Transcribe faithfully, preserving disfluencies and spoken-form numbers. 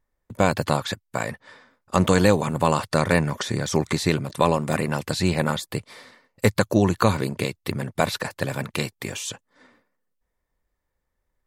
Päätä taaksepäin, antoi leuan valahtaa rennoksi ja sulki silmät valon värinältä siihen asti, että kuuli kahvinkeittimen pärskähtelevän keittiössä.